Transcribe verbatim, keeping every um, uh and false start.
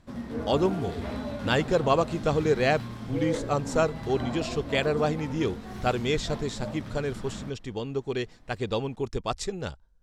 অদম্য নায়িকার বাবা কি তাহলে র‍্যাব, পুলিশ, আনসার ও নিজস্ব ক্যাডার বাহিনী দিয়েও তার মেয়ের সাথে শাকিব খানের ফষ্টিনষ্টি বন্ধ করে তাকে দমন করতে পারছেন না